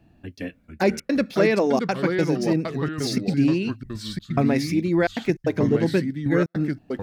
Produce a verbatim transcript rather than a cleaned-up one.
I did. I, I tend to play I it a lot because it it's in the C D. On my C D rack, it's like a little bit bigger than